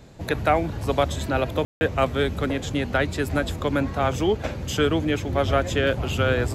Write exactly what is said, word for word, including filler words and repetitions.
Town zobaczyć na laptopie, a wy koniecznie dajcie znać w komentarzu, czy również uważacie, że jest